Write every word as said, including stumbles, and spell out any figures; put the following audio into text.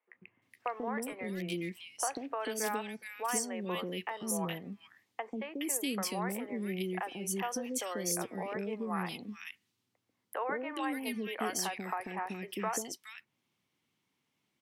For more interviews, plus photographs, wine labels, and more. And stay tuned for more interviews as we tell the story of Oregon wine. The Oregon Wine History Archive podcast is brought